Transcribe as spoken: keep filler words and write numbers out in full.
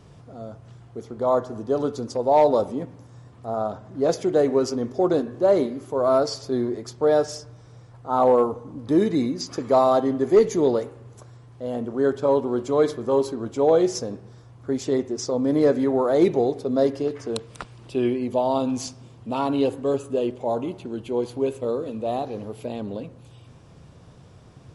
uh, with regard to the diligence of all of you. Uh, yesterday was an important day for us to express our duties to God individually. And we are told to rejoice with those who rejoice, and appreciate that so many of you were able to make it to, to Yvonne's ninetieth birthday party, to rejoice with her in that and her family.